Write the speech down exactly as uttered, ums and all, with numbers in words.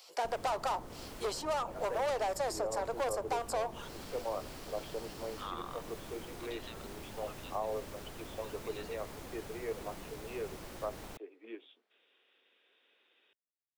单的报告，也希望我们未来在审查的过程当中。